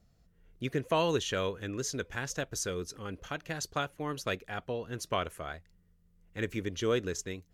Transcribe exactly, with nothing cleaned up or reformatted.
You can follow the show and listen to past episodes on podcast platforms like Apple and Spotify. And if you've enjoyed listening,